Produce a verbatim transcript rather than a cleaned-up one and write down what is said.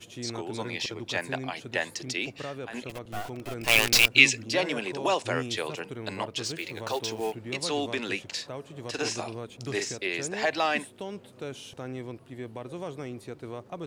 schools on the issue of gender identity, and priority is genuinely the welfare of children and not just feeding a culture war. It's all been leaked to the Sun. This is the headline.